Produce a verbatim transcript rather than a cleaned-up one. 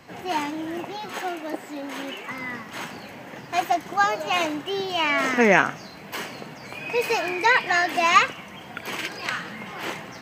田地嗰個樹葉啊，係食光淨啲啊。係啊。佢食唔得落嘅。